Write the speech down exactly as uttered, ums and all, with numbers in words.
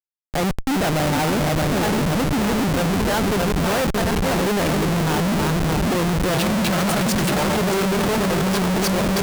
dabei habe, aber ich habe wirklich wirklich das ist das, was ich heute bei der Erinnerung haben. Und der Chance als Gefragt wurde,